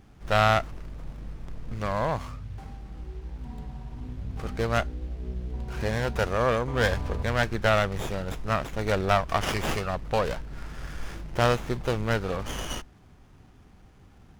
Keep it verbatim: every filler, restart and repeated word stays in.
Está... No. ¿Por qué me ha... Genera terror, hombre? ¿Por qué me ha quitado las misiones? No, está aquí al lado. Así, sí, una polla. Está a doscientos metros.